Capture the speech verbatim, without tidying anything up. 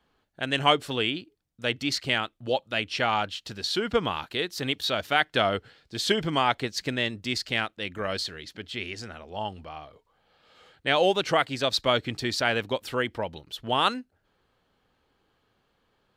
And then hopefully they discount what they charge to the supermarkets, and ipso facto, the supermarkets can then discount their groceries. But gee, isn't that a long bow? Now, all the truckies I've spoken to say they've got three problems. One,